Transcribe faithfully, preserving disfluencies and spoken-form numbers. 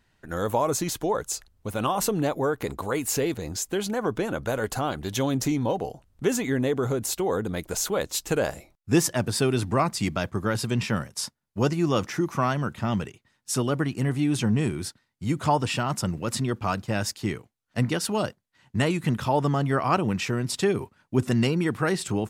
Partner of Odyssey Sports. With an awesome network and great savings, there's never been a better time to join T-Mobile. Visit your neighborhood store to make the switch today. This episode is brought to you by Progressive Insurance. Whether you love true crime or comedy, celebrity interviews or news, you call the shots on what's in your podcast queue. And guess what? Now you can call them on your auto insurance too with the Name Your Price tool